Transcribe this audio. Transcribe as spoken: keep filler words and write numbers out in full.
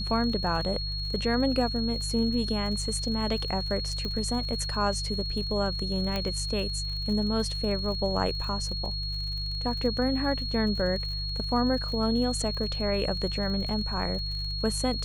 informed about it, the German government soon began systematic efforts to present its cause to the people of the United States in the most favorable light possible. Doctor Bernhard Nürnberg, the former colonial secretary of the German Empire, was sent